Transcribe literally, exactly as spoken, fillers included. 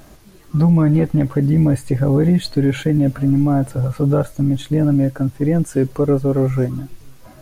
Думаю, нет необходимости говорить, что решения принимаются государствами-членами Конференции по разоружению.